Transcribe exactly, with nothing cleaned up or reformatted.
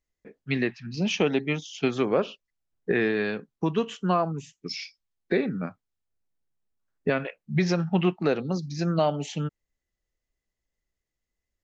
Milletimizin şöyle bir sözü var. E, hudut namustur, değil mi? Yani bizim hudutlarımız bizim namusumuz